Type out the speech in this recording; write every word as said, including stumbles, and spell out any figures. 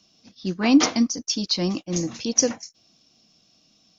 He went into teaching in the Peterborough